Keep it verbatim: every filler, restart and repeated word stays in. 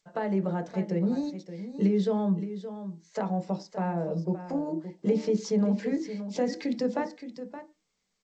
pas les bras très toniques, les jambes, ça renforce pas euh, beaucoup, les fessiers non plus, ça sculpte pas